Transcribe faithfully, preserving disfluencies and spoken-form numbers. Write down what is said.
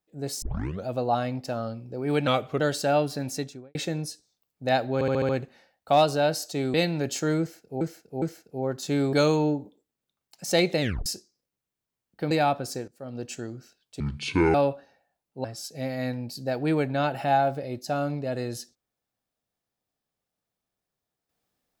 the sin of a lying tongue, that we would not put ourselves in situations that would, would cause us to bend the truth or, or to go say things completely opposite from the truth, to tell lies, and that we would not have a tongue that is